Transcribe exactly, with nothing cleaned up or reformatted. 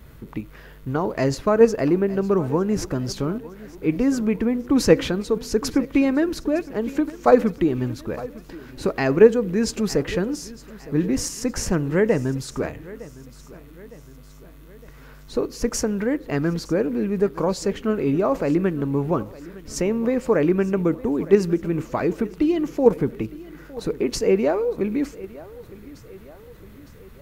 fifty. Now as far as element number one is concerned, it is between two sections of six hundred fifty millimeters square and five hundred fifty millimeters square. So average of these two sections will be six hundred millimeters square. So six hundred millimeters square will be the cross sectional area of element number one. Same way for element number two, it is between five hundred fifty and four hundred fifty. So its area will be